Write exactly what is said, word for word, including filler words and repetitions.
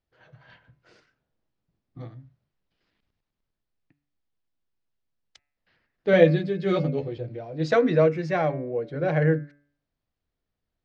嗯，对，就就就有很多回旋镖。就相比较之下，我觉得还是